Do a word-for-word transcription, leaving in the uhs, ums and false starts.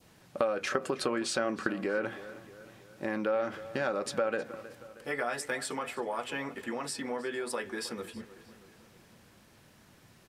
Uh, triplets always sound pretty good. And uh, yeah, that's about it. Hey guys, thanks so much for watching. If you want to see more videos like this in the future,